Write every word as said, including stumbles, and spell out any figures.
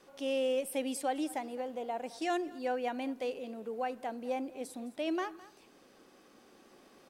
que se visualiza a nivel de la región y obviamente en Uruguay también es un tema.